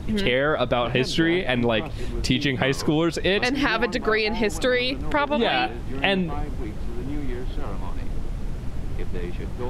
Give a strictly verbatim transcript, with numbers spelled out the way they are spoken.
mm-hmm. care about history and like teaching high schoolers it. And have a degree in history, probably. Yeah, and... If they should go